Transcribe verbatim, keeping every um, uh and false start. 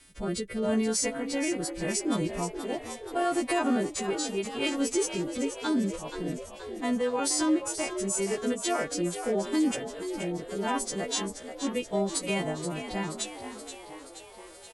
Appointed colonial secretary was personally popular, while the government to which he adhered was distinctly unpopular, and there was some expectancy that the majority of four hundred obtained at the last election would be altogether wiped out.